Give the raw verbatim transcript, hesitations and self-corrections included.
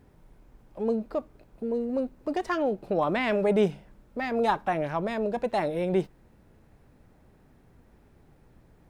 มึงก็มึงมึงมึงก็ช่างหัวแม่มึงไปดิแม่มึงอยากแต่งกับเขาแม่มึงก็ไปแต่งเองดิ